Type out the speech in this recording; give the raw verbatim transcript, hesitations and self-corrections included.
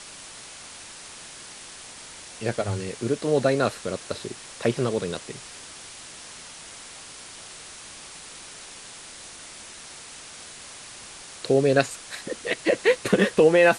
だからね、ウルトも大ナーフ食らったし、大変なことになってる。透明なす。透明な